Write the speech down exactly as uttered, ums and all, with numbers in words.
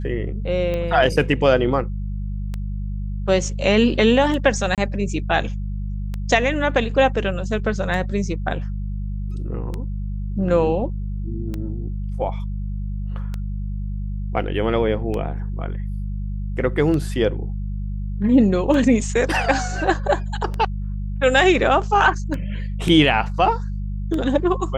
Sí. Eh, ah, ese tipo de animal. Pues él, él no es el personaje principal. Sale en una película, pero no es el personaje principal. No. No. Mm, bueno, yo me lo voy a jugar, vale. Creo que es un ciervo. Ay, no, ni cerca. ¿Una jirafa? ¿Jirafa? Claro.